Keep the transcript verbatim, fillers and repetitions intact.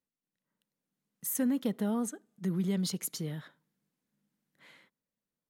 Sonnet quatorze de William Shakespeare.